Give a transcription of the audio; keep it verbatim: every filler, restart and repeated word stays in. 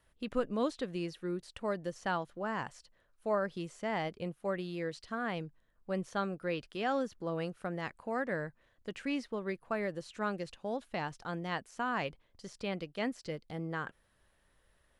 He put most of these routes toward the southwest, for, he said, in forty years' time, when some great gale is blowing from that quarter, the trees will require the strongest holdfast on that side to stand against it and not